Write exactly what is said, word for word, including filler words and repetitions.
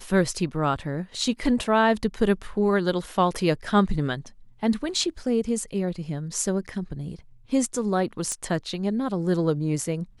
First he brought her, she contrived to put a poor little faulty accompaniment, and when she played his air to him so accompanied, his delight was touching and not a little amusing.